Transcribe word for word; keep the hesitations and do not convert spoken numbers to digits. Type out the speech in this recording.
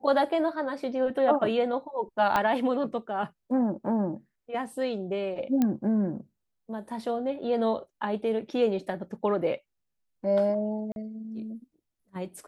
こだけの話で言うと、やっぱ家の方が洗い物とかうんうん安いんで、うんうん、まあ多少ね、家の空いてる、きれいにしたところで、へー、はい、作